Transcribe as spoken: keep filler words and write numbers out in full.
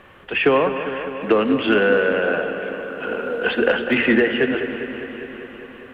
Això, doncs, eh, es, es decideixen